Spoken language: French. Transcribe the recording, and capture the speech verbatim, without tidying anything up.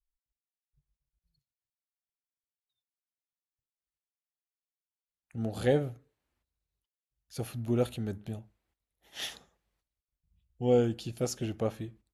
Mon rêve, c'est un footballeur qui m'aide bien. Ouais, qui fasse ce que j'ai pas fait.